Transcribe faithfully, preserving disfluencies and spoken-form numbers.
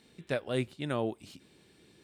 that, like, you know, he,